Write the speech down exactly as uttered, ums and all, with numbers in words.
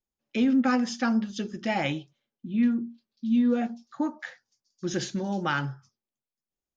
even by the standards of the day, Yu Yu Cook was a small man.